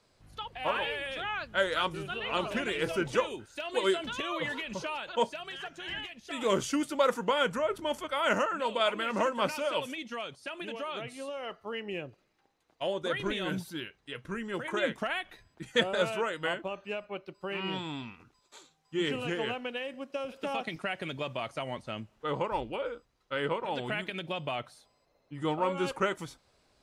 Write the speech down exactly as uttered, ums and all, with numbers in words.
Stop buying hey, drugs. Hey, I'm just, I'm kidding. It's a joke. Sell me Wait, some too or you're getting shot. Sell me some too or you're getting shot. You gonna shoot somebody for buying drugs, motherfucker? I ain't hurting no, nobody, I'm man. I'm hurting myself. Not selling me drugs. Sell me you the drugs. Regular or premium? I want that premium, premium shit. Yeah, premium, premium crack. crack? Yeah, that's right, right, man. I'll pump you up with the premium. Mm. Yeah, you like yeah. a lemonade with those stuff? The fucking crack in the glove box. I want some. Wait, hold on. What? Hey, hold There's on. The crack you, in the glove box. You gonna run right. this crack for?